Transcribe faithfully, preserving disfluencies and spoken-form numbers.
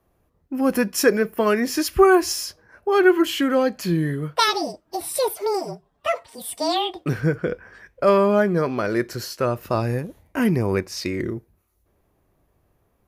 What a terrifying surprise! Whatever should I do? Daddy, it's just me. Don't be scared. Oh, I know, my little Starfire. I know it's you.